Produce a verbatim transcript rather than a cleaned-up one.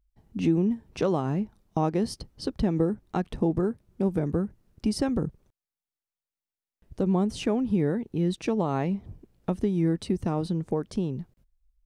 June, July, August, September, October, November, December. The month shown here is July of the year two thousand fourteen.